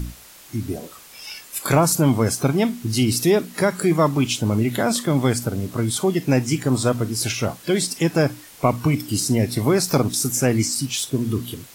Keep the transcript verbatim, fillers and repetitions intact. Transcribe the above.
и белых. В красном вестерне действие, как и в обычном американском вестерне, происходит на Диком Западе США. То есть это попытки снять вестерн в социалистическом духе.